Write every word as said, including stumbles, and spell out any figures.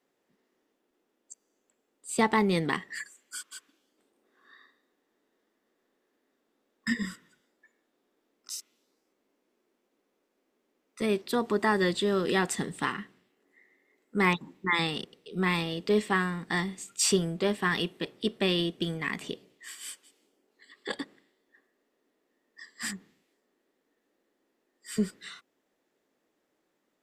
下半年吧。对，做不到的就要惩罚，买买买对方呃，请对方一杯一杯冰拿铁。